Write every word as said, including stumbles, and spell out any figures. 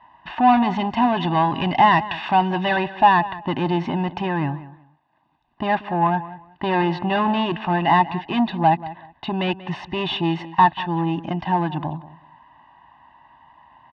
Form is intelligible in act from the very fact that it is immaterial. Therefore, there is no need for an active intellect to make the species actually intelligible.